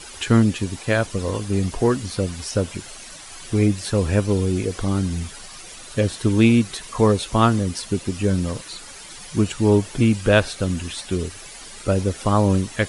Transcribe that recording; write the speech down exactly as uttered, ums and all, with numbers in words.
returned to the capital, the importance of the subject weighed so heavily upon me as to lead to correspondence with the generals, which will be best understood by the following